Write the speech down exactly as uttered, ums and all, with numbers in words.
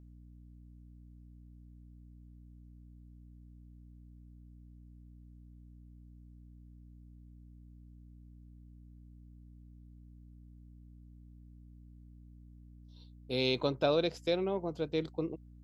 Eh, contador externo, contraté el con-